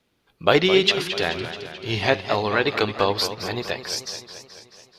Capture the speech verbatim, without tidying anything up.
By the age of ten, he had already composed many texts.